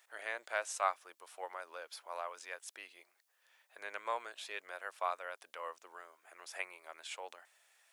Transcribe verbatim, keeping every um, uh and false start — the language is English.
Her hand passed softly before my lips while I was yet speaking, and in a moment she had met her father at the door of the room and was hanging on his shoulder.